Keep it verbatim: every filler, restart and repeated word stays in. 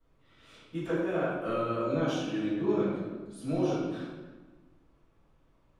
И тогда, э, наш ребенок сможет